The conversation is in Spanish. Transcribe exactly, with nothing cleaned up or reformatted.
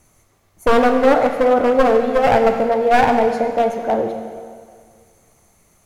Se lo nombró el feo rubio debido a la tonalidad amarillenta de su cabello.